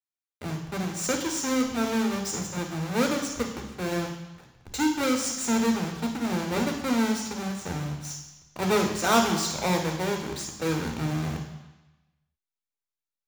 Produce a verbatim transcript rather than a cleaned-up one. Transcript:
And putting such a seal upon their lips as had been more than spoke before, the two girls succeeded in keeping their wonderful news to themselves, although it was obvious to all beholders that they were doing it.